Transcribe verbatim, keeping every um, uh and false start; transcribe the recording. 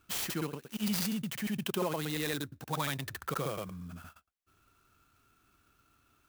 sur easy tutorial point com.